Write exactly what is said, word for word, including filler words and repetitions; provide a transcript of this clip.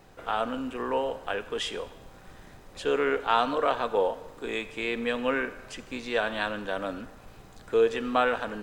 아는 줄로 알 것이요 저를 아노라 하고 그의 계명을 지키지 아니하는 자는 거짓말하는